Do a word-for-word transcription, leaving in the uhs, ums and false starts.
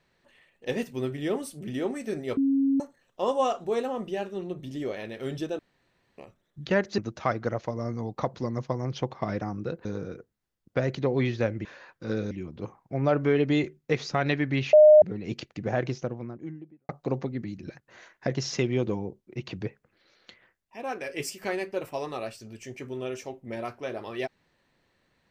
Evet, bunu biliyor musun? Biliyor muydun? Yok. Ama bu, bu eleman bir yerden onu biliyor yani önceden. Gerçi de Tiger'a falan o Kaplan'a falan çok hayrandı. Ee, belki de o yüzden bir e, biliyordu. Onlar böyle bir efsanevi bir iş, böyle ekip gibi. Herkes tarafından ünlü bir rock grubu gibiydiler. Herkes seviyordu o ekibi. Herhalde eski kaynakları falan araştırdı çünkü bunları çok meraklı eleman. Ya